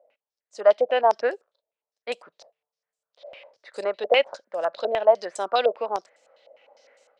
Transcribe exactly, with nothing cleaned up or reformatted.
Cela t'étonne un peu? Écoute, tu connais peut-être dans la première lettre de saint Paul aux Corinthiens.